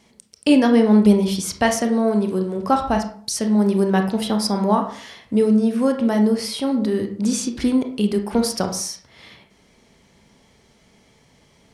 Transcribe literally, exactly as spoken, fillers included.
énormément de bénéfices, pas seulement au niveau de mon corps, pas seulement au niveau de ma confiance en moi, mais au niveau de ma notion de discipline et de constance.